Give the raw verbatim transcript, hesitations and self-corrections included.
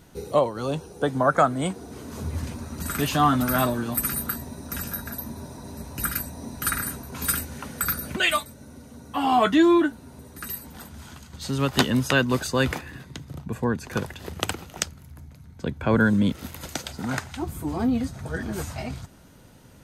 Oh, really? Big mark on me? Fish on the rattle reel. They don't. Oh, dude. This is what the inside looks like before it's cooked. It's like powder and meat. No fun, you just pour it in the bag.